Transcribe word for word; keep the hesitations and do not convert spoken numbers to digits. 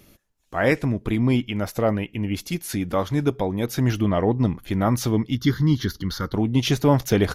Поэтому прямые иностранные инвестиции должны дополняться международным, финансовым и техническим сотрудничеством в целях